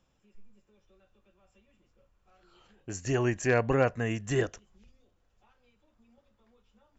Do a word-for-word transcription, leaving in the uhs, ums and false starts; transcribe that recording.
сделайте обратно идет